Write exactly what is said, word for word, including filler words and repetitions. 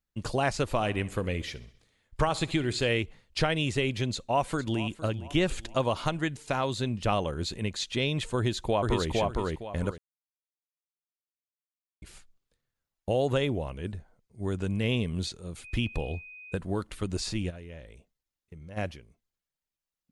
classified information. Prosecutors say Chinese agents offered Lee a gift of one hundred thousand dollars in exchange for his cooperation. For his cooperation. And a all they wanted were the names of people that worked for the C I A. Imagine.